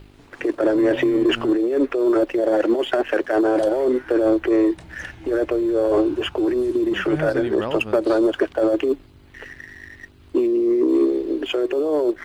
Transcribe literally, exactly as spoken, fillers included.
que para mí ha sido un descubrimiento, una tierra hermosa, cercana a Aragón, pero que yo he podido descubrir y disfrutar en estos cuatro años que he estado aquí. Y sobre todo